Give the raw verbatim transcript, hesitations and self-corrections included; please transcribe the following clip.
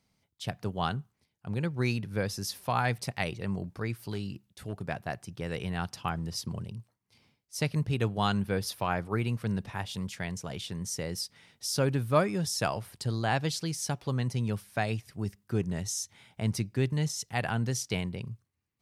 chapter one. I'm going to read verses five to eight, and we'll briefly talk about that together in our time this morning. Second Peter one, verse five, reading from the Passion Translation, says, "So devote yourself to lavishly supplementing your faith with goodness, and to goodness add understanding.